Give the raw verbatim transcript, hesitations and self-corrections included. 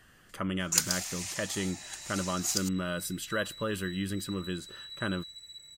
coming out of the backfield, catching kind of on some uh, some stretch plays or using some of his kind of